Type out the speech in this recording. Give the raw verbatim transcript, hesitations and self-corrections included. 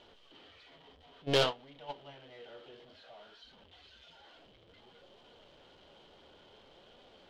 No, we don't laminate our business cards.